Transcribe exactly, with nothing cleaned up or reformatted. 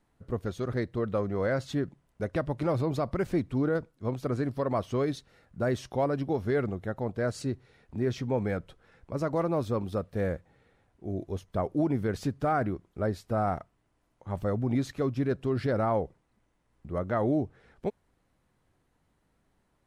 professor reitor da UniOeste. Daqui a pouquinho nós vamos à prefeitura, vamos trazer informações da escola de governo que acontece neste momento. Mas agora nós vamos até o Hospital Universitário. Lá está Rafael Muniz, que é o diretor-geral do H U.